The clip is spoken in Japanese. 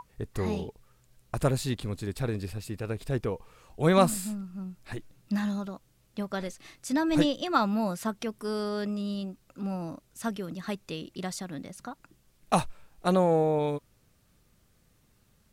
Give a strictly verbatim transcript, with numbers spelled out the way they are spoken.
えっと、はい、新しい気持ちでチャレンジさせていただきたいと思います、うんうんうん、はい、なるほど、了解です。ちなみに今もう作曲にもう作業に入っていらっしゃるんですか？あ、あのー